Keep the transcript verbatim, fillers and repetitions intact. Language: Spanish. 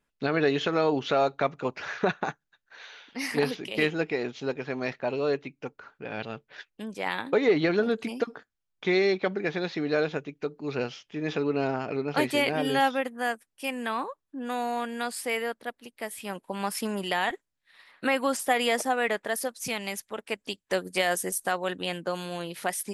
No, mira, yo solo usaba CapCut, que es, que es Ok, lo que es lo que se me descargó de TikTok, la verdad. ya, Oye, y hablando de ok. TikTok, ¿qué, qué aplicaciones similares a TikTok usas? ¿Tienes alguna, algunas Oye, la adicionales? verdad que no, no, no sé de otra aplicación como similar. Me gustaría saber otras opciones porque TikTok ya se está volviendo muy